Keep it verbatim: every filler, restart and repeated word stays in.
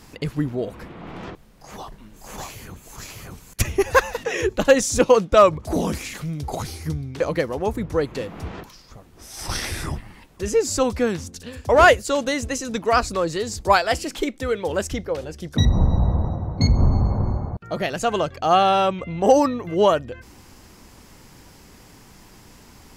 if we walk. That is so dumb. Okay, bro, what if we break it? This is so cursed. All right, so this this is the grass noises. Right, let's just keep doing more. Let's keep going. Let's keep going. Okay, let's have a look. Um, moan one.